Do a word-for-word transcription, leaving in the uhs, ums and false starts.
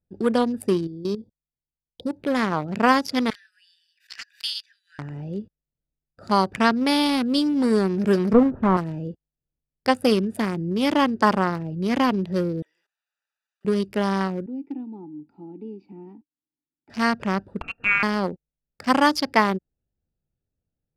อุดมศรี ทุกเหล่าราชนาวี พักดีถวาย ขอพระแม่มิ่งเมืองเรืองรุ่งไพร เกษมสันต์นิรันตรายนิรันดร์เทอญ ด้วยเกล้าด้วยกระหม่อมขอเดชะ ข้าพระพุทธเจ้า ข้าราชการ